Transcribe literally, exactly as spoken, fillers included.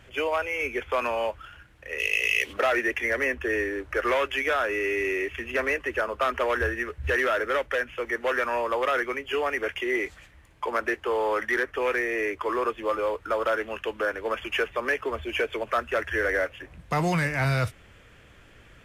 Giovani che sono eh, bravi tecnicamente, per logica e fisicamente, che hanno tanta voglia di, di arrivare, però penso che vogliano lavorare con i giovani perché, come ha detto il direttore, con loro si vuole lavorare molto bene, come è successo a me e come è successo con tanti altri ragazzi. Pavone, uh...